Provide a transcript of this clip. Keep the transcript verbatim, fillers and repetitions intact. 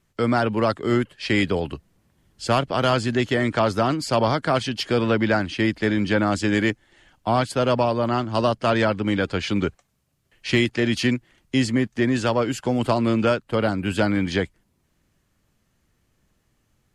Ömer Burak Öğüt şehit oldu. Sarp arazideki enkazdan sabaha karşı çıkarılabilen şehitlerin cenazeleri ağaçlara bağlanan halatlar yardımıyla taşındı. Şehitler için İzmit Deniz Hava Üst Komutanlığı'nda tören düzenlenecek.